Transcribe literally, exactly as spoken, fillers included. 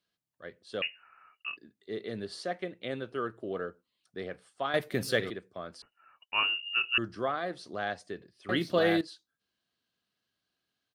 right? So in the second and the third quarter, they had five consecutive punts. Their drives lasted three plays.